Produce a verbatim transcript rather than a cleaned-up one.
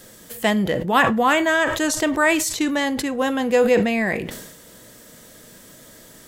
offended. Why, why not just embrace two men, two women, go get married?